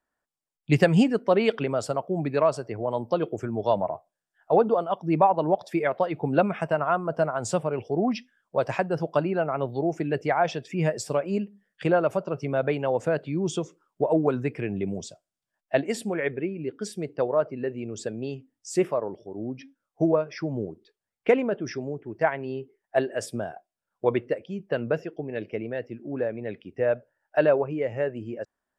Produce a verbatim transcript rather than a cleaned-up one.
لتمهيد الطريق لما سنقوم بدراسته وننطلق في المغامرة، أود أن أقضي بعض الوقت في إعطائكم لمحة عامة عن سفر الخروج، وأتحدث قليلا عن الظروف التي عاشت فيها إسرائيل خلال فترة ما بين وفاة يوسف وأول ذكر لموسى. الاسم العبري لقسم التوراة الذي نسميه سفر الخروج هو شموت. كلمة شموت تعني الأسماء، وبالتأكيد تنبثق من الكلمات الأولى من الكتاب، ألا وهي هذه